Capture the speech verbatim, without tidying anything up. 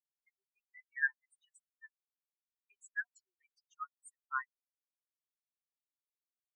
Everything that era has just begun. It's not too late to join us at five p m